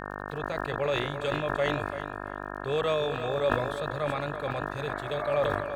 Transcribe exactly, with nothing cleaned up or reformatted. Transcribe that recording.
ଶତ୍ରୁତା କେବଳ ଏଇ ଜନ୍ମ ପାଇଁ ନୁହେଁ, ତୋର ଓ ମୋର ବଂଶଧରମାନଙ୍କ ମଧ୍ୟରେ ଚିରକାଳ ରହିବ।